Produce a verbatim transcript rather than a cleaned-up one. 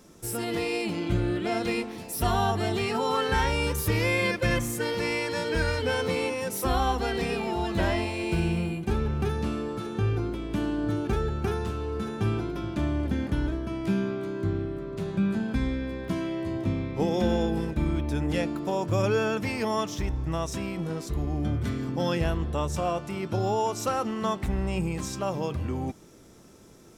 Gikk på gulvet og skittna sine sko, og jenta satt i båsen og knisla og lo.